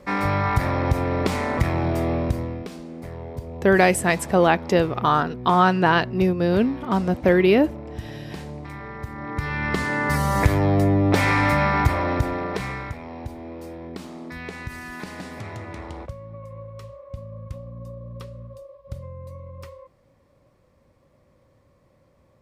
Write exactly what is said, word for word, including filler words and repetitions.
Third Eye Science Collective on, on that new moon on the thirtieth.